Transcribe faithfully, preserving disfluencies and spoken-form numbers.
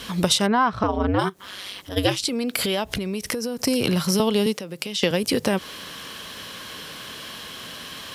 בשנה האחרונה הרגשתי מין קריאה פנימית כזאת לחזור להיות איתה בקשר. ראיתי אותה